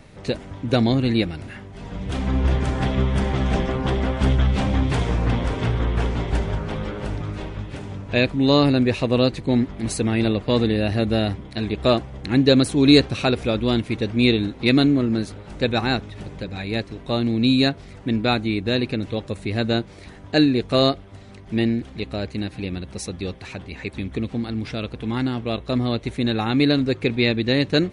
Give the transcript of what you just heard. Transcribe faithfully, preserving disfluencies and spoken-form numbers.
دمار اليمن. حياكم الله، أهلا بحضراتكم مستمعينا الأفاضل إلى هذا اللقاء. عند مسؤولية تحالف العدوان في تدمير اليمن والتبعات والتبعيات القانونية من بعد ذلك نتوقف في هذا اللقاء من لقاءاتنا في اليمن التصدي والتحدي، حيث يمكنكم المشاركة معنا عبر أرقام هواتفنا العاملة. نذكر بها بداية